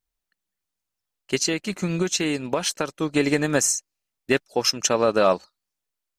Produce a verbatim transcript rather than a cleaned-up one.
Кечээки күнгө чейин баш тартуу келген эмес, — деп кошумчалады ал.